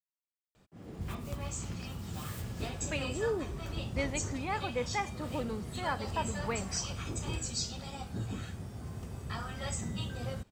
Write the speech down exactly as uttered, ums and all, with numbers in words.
Payez-vous des écuyères détestent renoncer à des tas de wenches.